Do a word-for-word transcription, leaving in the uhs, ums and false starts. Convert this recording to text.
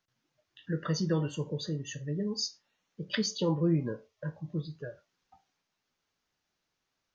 Le président de son conseil de surveillance est Christian Bruhn, un compositeur.